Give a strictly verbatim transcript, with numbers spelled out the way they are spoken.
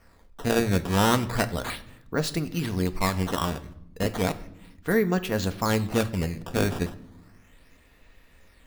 carrying a drawn cutlass, resting easily upon his arm, at depth, very much as a fine gentleman carries his